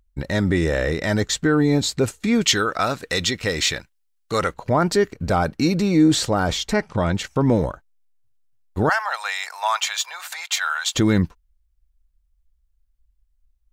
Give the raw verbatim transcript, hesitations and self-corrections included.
an M B A, and experience the future of education. Go to quantic.edu slash TechCrunch for more. Grammarly launches new features to improve